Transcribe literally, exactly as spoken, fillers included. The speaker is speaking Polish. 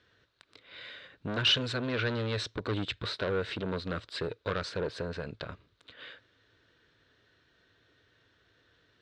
Naszym zamierzeniem jest pogodzić postawę filmoznawcy oraz recenzenta.